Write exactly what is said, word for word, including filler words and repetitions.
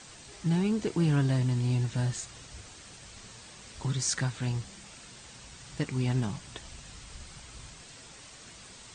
Knowing that we are alone in the universe, or discovering that we are not.